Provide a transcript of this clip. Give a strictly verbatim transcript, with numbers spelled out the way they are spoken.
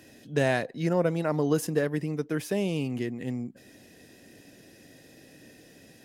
that, you know what I mean? I'm gonna listen to everything that they're saying and and